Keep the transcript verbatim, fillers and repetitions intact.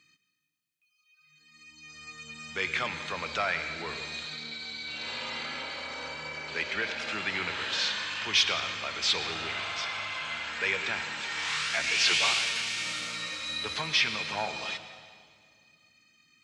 They come from a dying world. They drift through the universe, pushed on by the solar winds. They adapt, and they survive. The function of all life